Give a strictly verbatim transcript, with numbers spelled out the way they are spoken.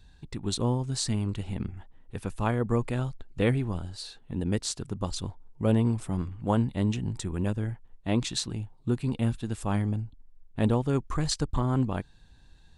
It was all the same to him. If a fire broke out, there he was, in the midst of the bustle, running from one engine to another, anxiously looking after the firemen, and although pressed upon by